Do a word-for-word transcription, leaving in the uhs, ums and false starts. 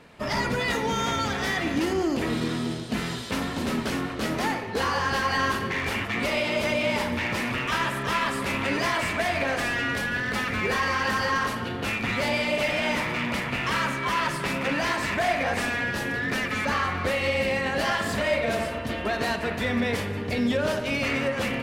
Gimmick in your ear.